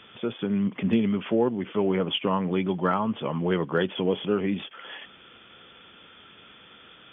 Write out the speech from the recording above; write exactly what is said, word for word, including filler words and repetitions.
and continue to move forward. We feel we have a strong legal grounds. Um, we have a great solicitor. He's